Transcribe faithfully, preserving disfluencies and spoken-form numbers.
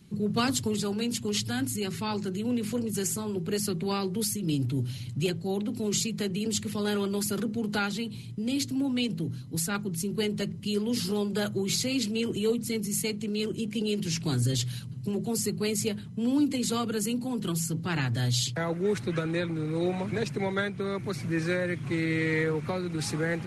Culpados com os aumentos constantes e a falta de uniformização no preço atual do cimento. De acordo com os cidadãos que falaram a nossa reportagem, neste momento o saco de cinquenta quilos ronda os seis mil e oitocentos e sete mil e quinhentos kwanzas. Como consequência, muitas obras encontram-se paradas. Augusto Daniel Numa. Neste momento eu posso dizer que o caso do cimento